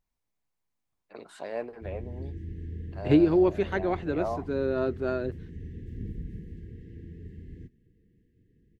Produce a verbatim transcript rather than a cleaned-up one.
الخيال العلمي. هي هو في آه حاجة واحدة يعني بس ت... اه ت...